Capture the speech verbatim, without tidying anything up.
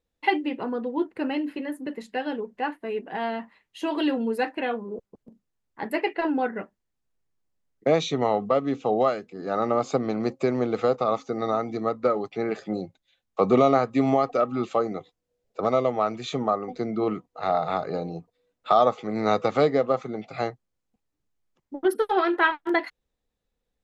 الواحد بيبقى مضغوط كمان، في ناس بتشتغل وبتاع، فيبقى شغل ومذاكرة و... هتذاكر كام مرة؟ ماشي، ما هو بقى بيفوقك. يعني انا مثلا من الميد ترم اللي فات عرفت ان انا عندي ماده او اتنين رخمين، فدول انا هديهم وقت قبل الفاينل. طب انا لو ما عنديش المعلومتين دول ه... ه... يعني هعرف منين؟ هتفاجأ بقى في الامتحان. بص، هو انت عندك